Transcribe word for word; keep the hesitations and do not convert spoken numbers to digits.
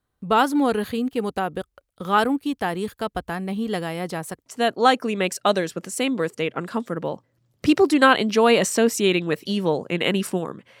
بعض مورخین کے مطابق غاروں کی تاریخ کا پتہ نہیں لگایا جا سکتا. That likely makes others with the same birth date uncomfortable. People do not enjoy associating with evil in any form.